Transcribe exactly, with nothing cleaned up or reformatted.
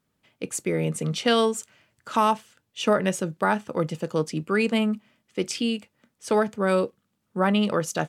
experiencing chills, cough, shortness of breath or difficulty breathing, fatigue, sore throat, runny or stuffy